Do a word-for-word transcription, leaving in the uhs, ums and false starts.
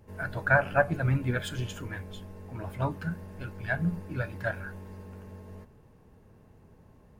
A tocar ràpidament diversos instruments, com la flauta, el piano i la guitarra.